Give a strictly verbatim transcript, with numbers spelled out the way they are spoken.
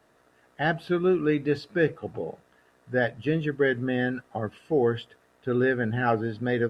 Absolutely despicable that gingerbread men are forced to live in houses made of